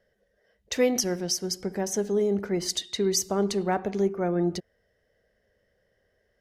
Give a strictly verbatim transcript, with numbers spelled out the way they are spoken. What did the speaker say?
Train service was progressively increased to respond to rapidly growing demand.